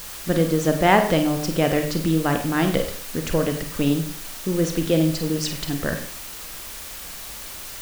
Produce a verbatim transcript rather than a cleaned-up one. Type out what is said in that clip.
"But it is a bad thing altogether to be light-minded," retorted the queen, who was beginning to lose her temper.